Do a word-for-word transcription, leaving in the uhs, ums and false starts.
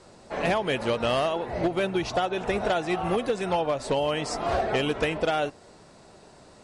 Realmente, Jordan, o governo do estado ele tem trazido muitas inovações, ele tem trazido